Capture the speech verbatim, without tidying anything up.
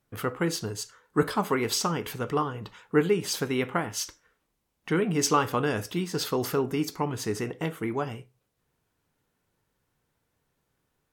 for prisoners, recovery of sight for the blind, release for the oppressed. During his life on earth, Jesus fulfilled these promises in every way.